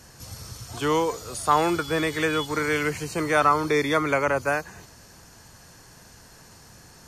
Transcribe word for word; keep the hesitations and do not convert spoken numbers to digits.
जो साउंड देने के लिए जो पूरे रेलवे स्टेशन के अराउंड एरिया में लगा रहता है।